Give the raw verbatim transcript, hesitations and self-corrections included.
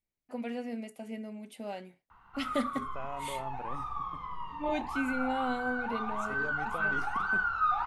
Conversación me está haciendo mucho daño. Te está dando hambre. Muchísima hambre, no, Sí, a mí también. demasiado.